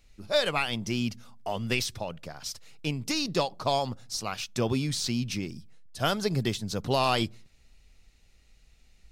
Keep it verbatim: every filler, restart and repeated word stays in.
You heard about Indeed on this podcast. Indeed.com slash WCG. Terms and conditions apply.